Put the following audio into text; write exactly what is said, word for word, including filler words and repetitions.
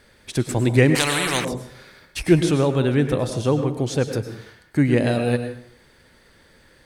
stuk van die game gallery. Want je kunt zowel bij de winter als de zomerconcepten kun je er uh,